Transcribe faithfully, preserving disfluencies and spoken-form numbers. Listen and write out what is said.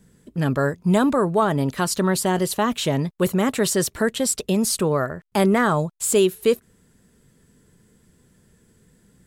Number, number one in customer satisfaction with mattresses purchased in-store. And now, save fifty